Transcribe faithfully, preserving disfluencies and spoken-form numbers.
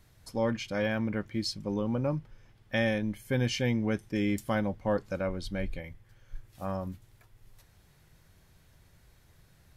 large diameter piece of aluminum and finishing with the final part that I was making. Um,